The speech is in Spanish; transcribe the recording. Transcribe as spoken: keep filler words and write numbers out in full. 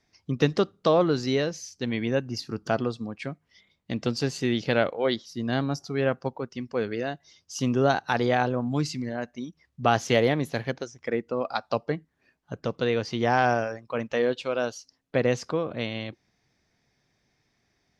Intento todos los días de mi vida disfrutarlos mucho. Entonces, si dijera, hoy, si nada más tuviera poco tiempo de vida, sin duda haría algo muy similar a ti. Vaciaría mis tarjetas de crédito a tope. A tope, digo, si ya en cuarenta y ocho horas perezco, eh,